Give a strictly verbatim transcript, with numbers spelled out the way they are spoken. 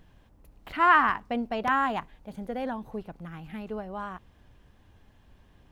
ถ้าเป็นไปได้อะเดี๋ยวฉันจะได้ลองคุยกับนายให้ด้วยว่า